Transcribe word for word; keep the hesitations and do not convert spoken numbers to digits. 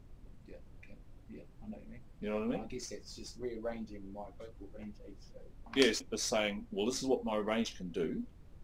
Yeah, okay. Yeah, I know what you mean. You know what I mean? I guess it's just rearranging my vocal range. So. Yes, it's saying, well, this is what my range can do,